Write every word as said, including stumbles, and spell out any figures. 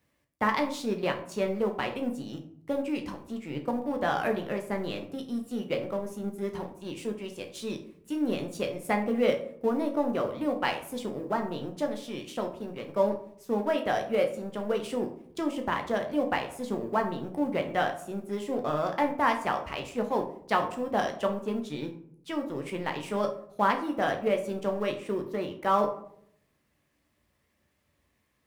答案是两千六百定级。根据统计局公布的二零二三年第一季人工薪资统计数据显示，今年前三个月，国内共有六百四十五万名正式受聘员工。所谓的月薪中位数，就是把这六百四十五万名雇员的薪资数额按大小排序后找出的中间值。就族群来说，华裔的月薪中位数最高。